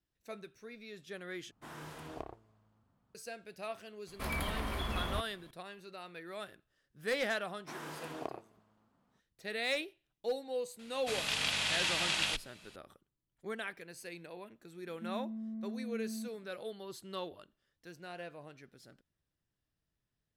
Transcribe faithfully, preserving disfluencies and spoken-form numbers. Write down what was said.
from the previous generation. The percent bitachon was in the times of the Tanaim, the times of the Amoraim. They had one hundred percent bitachon. Today, almost no one has one hundred percent bitachon. We're not going to say no one because we don't know, but we would assume that almost no one does not have one hundred percent.